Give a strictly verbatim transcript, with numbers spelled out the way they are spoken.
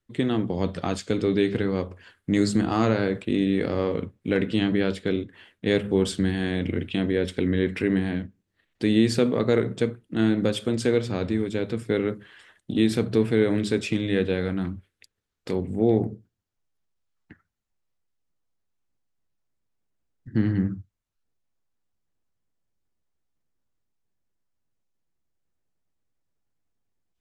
कि ना बहुत आजकल तो देख रहे हो आप, न्यूज़ में आ रहा है कि अ, लड़कियां भी आजकल एयरफोर्स में हैं, लड़कियां भी आजकल मिलिट्री में हैं। तो ये सब अगर जब अ, बचपन से अगर शादी हो जाए तो फिर ये सब तो फिर उनसे छीन लिया जाएगा ना। तो वो। हम्म हम्म।